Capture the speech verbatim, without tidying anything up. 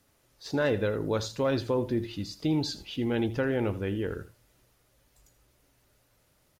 Snyder was twice voted his team's Humanitarian of the Year.